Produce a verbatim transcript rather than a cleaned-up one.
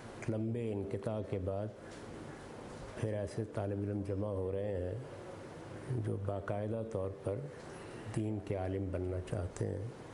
लंबे इनक़िता के बाद फिर ऐसे तालिब इल्म जमा हो रहे हैं जो बाकायदा तौर पर दीन के आलिम बनना चाहते हैं।